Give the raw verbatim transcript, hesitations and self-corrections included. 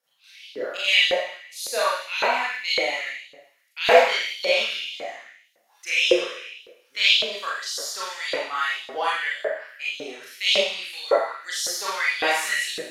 Sure. And so I have been, I have been thanking him daily. Thank you for restoring my wonder in you. Thank you for restoring my sense of